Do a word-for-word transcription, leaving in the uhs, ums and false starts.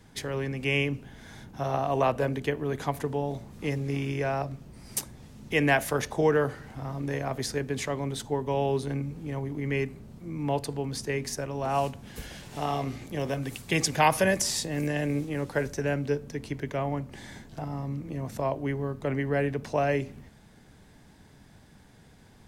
Early in the game, uh, allowed them to get really comfortable in the uh, in that first quarter. Um, they obviously had been struggling to score goals, and you know we, we made multiple mistakes that allowed um, you know them to gain some confidence, and then you know credit to them to, to keep it going. Um, you know, thought we were going to be ready to play.